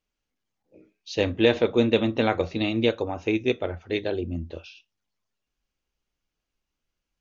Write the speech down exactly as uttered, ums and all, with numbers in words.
Se emplea frecuentemente en la cocina india como aceite para freír alimentos.